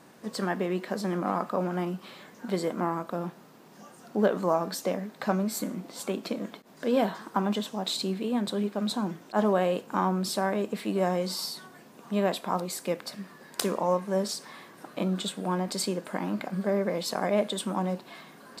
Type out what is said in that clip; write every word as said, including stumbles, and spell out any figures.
to my baby cousin in Morocco when I visit Morocco. Lit vlogs there coming soon. Stay tuned. But yeah, I'm gonna just watch T V until he comes home. By the way, um, sorry if you guys, you guys probably skipped through all of this and just wanted to see the prank. I'm very, very sorry. I just wanted